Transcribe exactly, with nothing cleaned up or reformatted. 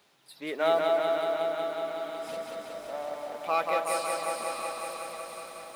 It's Vietnam. Pockets.